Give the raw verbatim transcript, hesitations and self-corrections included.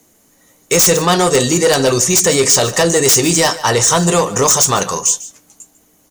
Es hermano del líder andalucista y exalcalde de Sevilla Alejandro Rojas Marcos.